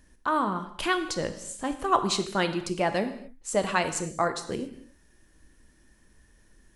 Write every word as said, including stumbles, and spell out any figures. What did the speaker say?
"Ah, Countess, I thought we should find you together," said Hyacinth archly.